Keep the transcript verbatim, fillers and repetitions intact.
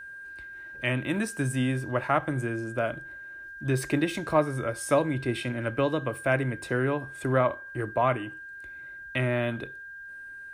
And in this disease, what happens is, is that this condition causes a cell mutation and a buildup of fatty material throughout your body. And